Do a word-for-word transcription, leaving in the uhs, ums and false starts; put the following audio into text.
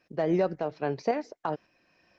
del lloc del francès al